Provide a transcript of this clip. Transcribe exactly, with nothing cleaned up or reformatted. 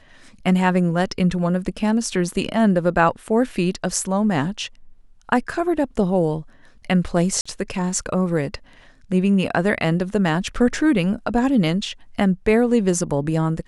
and having let into one of the canisters the end of about four feet of slow match, I covered up the hole and placed the cask over it, leaving the other end of the match protruding about an inch and barely visible beyond the